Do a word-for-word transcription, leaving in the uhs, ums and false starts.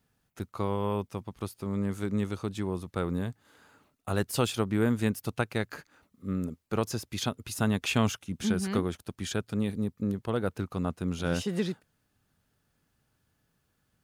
tylko to po prostu nie, wy, nie wychodziło zupełnie. Ale coś robiłem, więc to tak jak m, proces pisza, pisania książki przez mhm. kogoś, kto pisze, to nie, nie, nie polega tylko na tym, że... Siedzisz i